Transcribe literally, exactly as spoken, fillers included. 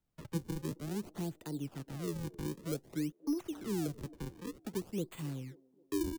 Der Podcast an die Vergangenheit mit muss ich Ihnen noch vertreten, bis Mitteilung.